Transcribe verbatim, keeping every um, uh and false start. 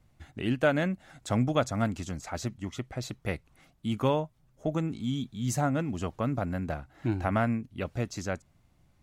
네, 일단은 정부가 정한 기준 사십, 육십, 팔십, 백 이거 혹은 이 이상은 무조건 받는다. 음. 다만 옆에 지자